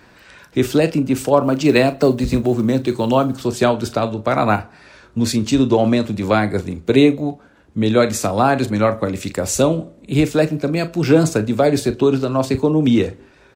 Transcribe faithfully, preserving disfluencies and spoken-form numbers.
refletem de forma direta o desenvolvimento econômico e social do Estado do Paraná, no sentido do aumento de vagas de emprego, melhores salários, melhor qualificação, e refletem também a pujança de vários setores da nossa economia,